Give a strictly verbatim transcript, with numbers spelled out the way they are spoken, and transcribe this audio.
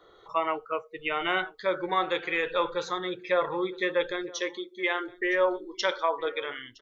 خانە و کافتریانە کە گومان دەکرێت ئەو کەسانی کە ڕووی تێدەکەن چەکێکیان پێ و چەک هەڵدەگرن.